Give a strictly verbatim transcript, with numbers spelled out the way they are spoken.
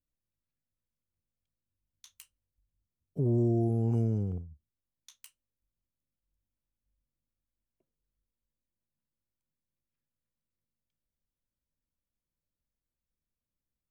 oòrùn,